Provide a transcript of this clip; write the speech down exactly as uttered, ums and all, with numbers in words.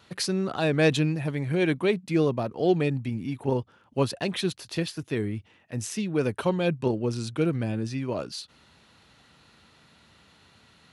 Jackson, I imagine, having heard a great deal about all men being equal, was anxious to test the theory and see whether Comrade Bull was as good a man as he was.